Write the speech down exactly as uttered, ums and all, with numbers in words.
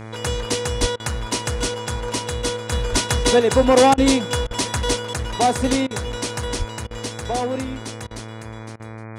بله بمروانی واسلی باوری